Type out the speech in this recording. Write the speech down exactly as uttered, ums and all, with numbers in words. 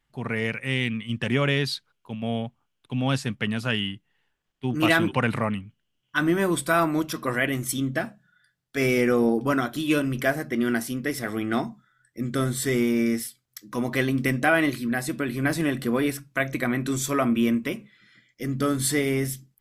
correr en interiores? ¿Cómo, cómo desempeñas ahí tu Mira, pasión por el running? a mí me gustaba mucho correr en cinta, pero bueno, aquí yo en mi casa tenía una cinta y se arruinó. Entonces, como que le intentaba en el gimnasio, pero el gimnasio en el que voy es prácticamente un solo ambiente. Entonces,